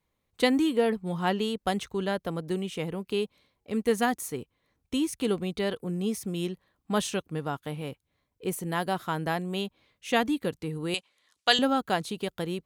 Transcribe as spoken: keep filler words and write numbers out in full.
चंडीगढ़, मोहाली, पंचकूला तमद्दुनी शहरों के इम्तिज़ाज से तीस किलोमीटर उन्नीस मील मशरक़ में वाक़ है। इस नागा ख़ानदान में शादी करते हुए पल्लवा कांची के क़रीब